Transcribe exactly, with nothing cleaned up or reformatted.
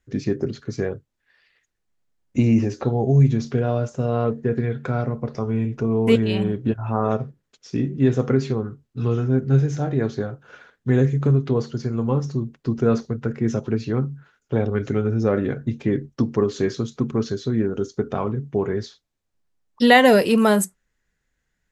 veintisiete, los que sean. Y dices como, uy, yo esperaba hasta edad ya tener carro, apartamento, Sí, eh, viajar, ¿sí? Y esa presión no es nece- necesaria, o sea, mira que cuando tú vas creciendo más, tú, tú te das cuenta que esa presión realmente no es necesaria y que tu proceso es tu proceso y es respetable por eso. claro, y más.